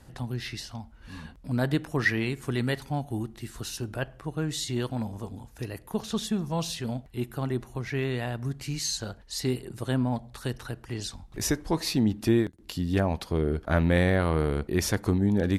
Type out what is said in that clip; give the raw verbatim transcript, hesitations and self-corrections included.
C'est enrichissant. Mmh. On a des projets, il faut les mettre en route, il faut se battre pour réussir. On, on fait la course aux subventions et quand les projets aboutissent, c'est vraiment très très plaisant. Et cette proximité qu'il y a entre un maire et sa commune, elle est